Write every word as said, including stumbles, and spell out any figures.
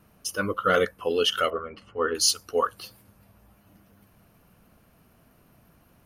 Democratic Polish government for his support.